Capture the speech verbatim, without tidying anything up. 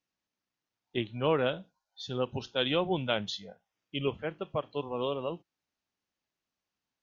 Ignora si la posterior abundància i l'oferta pertorbadora del